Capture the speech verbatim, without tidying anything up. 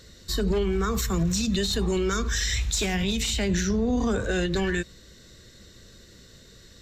Seconde main, enfin dit de seconde main, qui arrivent chaque jour euh, dans le